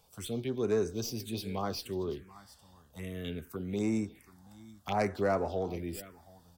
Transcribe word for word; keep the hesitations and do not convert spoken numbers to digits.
For some people it is. This is just my story. And for me, I grab a hold of these